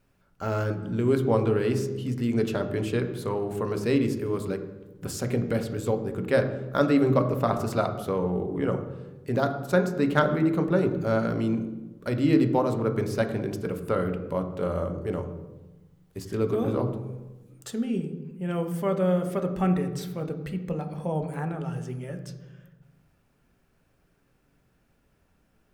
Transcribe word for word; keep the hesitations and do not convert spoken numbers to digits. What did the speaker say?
And Lewis won the race. He's leading the championship. So for Mercedes, it was like the second best result they could get. And they even got the fastest lap. So, you know, in that sense, they can't really complain. Uh, I mean, ideally, Bottas would have been second instead of third. But, uh, you know, it's still a good well, result. To me, you know, for the for the pundits, for the people at home analysing it,